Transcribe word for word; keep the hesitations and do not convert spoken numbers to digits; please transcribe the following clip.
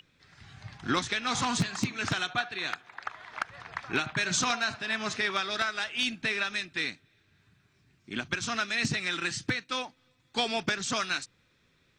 Los que no son sensibles a la patria, las personas tenemos que valorarla íntegramente. Y las personas merecen el respeto como personas.